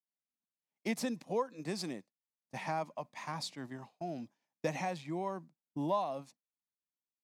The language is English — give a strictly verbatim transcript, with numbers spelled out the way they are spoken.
It's important, isn't it, to have a pastor of your home that has your love